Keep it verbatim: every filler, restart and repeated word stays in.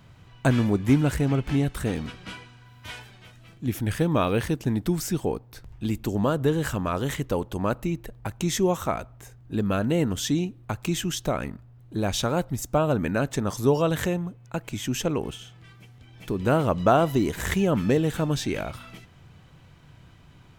אנו מודים לכם על פנייתכם. לפניכם מערכת לניתוב שיחות. לתרומה דרך המערכת האוטומטית, הקישו אחת. למענה אנושי, הקישו שתיים. להשארת מספר על מנת שנחזור עליכם, הקישו שלוש. תודה רבה ויחי המלך המשיח.